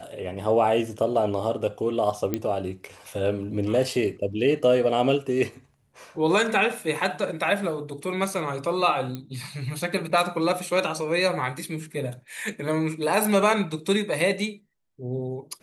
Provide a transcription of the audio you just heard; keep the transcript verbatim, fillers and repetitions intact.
يعني هو عايز يطلع النهارده كل عصبيته عليك، فاهم؟ من لا شيء. طب ليه؟ طيب انا عملت ايه؟ والله انت عارف، حتى انت عارف لو الدكتور مثلا هيطلع ال- المشاكل بتاعته كلها في شويه عصبيه، ما عنديش مشكله. انما المش- الازمه بقى ان الدكتور يبقى هادي و...